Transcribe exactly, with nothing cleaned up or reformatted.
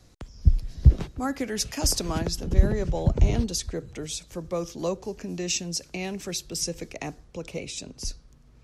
Marketers customize the variable and descriptors for both local conditions and for specific applications.